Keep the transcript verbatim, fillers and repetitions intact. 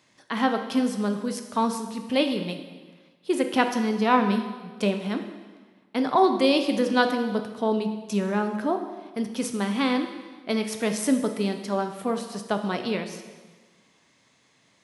I have a kinsman who is constantly plaguing me. He's a captain in the army, damn him, and all day he does nothing but call me dear uncle and kiss my hand and express sympathy until I'm forced to stop my ears.